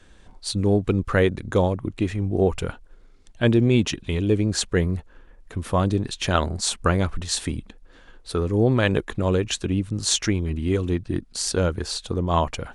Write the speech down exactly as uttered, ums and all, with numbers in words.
Snawlben prayed that God would give him water, and immediately a living spring, confined in its channel, sprang up at his feet, so that all men acknowledged that even the stream had yielded its service to the martyr.